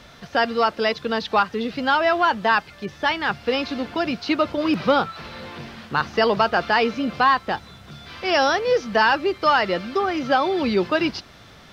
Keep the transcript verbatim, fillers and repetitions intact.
O adversário do Atlético nas quartas de final é o A D A P, que sai na frente do Coritiba com o Ivan. Marcelo Batatais empata. Eanes dá a vitória, dois a um, e o Coritiba